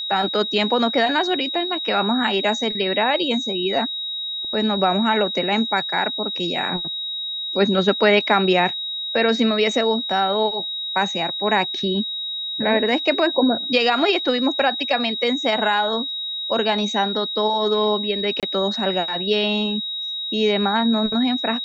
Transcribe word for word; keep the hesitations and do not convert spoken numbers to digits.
tanto tiempo. Nos quedan las horitas en las que vamos a ir a celebrar y enseguida pues nos vamos al hotel a empacar porque ya pues no se puede cambiar. Pero sí me hubiese gustado pasear por aquí. La verdad es que pues como llegamos y estuvimos prácticamente encerrados, organizando todo, viendo de que todo salga bien y demás, no nos enfrascamos